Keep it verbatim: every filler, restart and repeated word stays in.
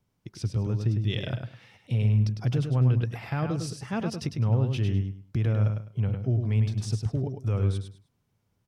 flexibility there. And I just wondered, how does how does technology better, you know, augment and support those